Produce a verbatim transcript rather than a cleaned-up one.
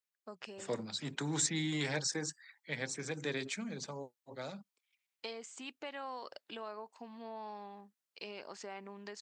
okey. formas. ¿Y tú sí ejerces ejerces el derecho? ¿Eres abogada? Eh, sí, pero lo hago como, eh, o sea, en un